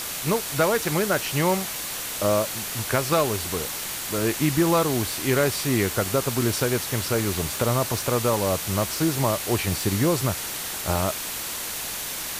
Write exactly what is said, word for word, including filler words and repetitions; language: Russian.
Ну, давайте мы начнем, э, казалось бы, и Беларусь, и Россия когда-то были Советским Союзом. Страна пострадала от нацизма очень серьезно.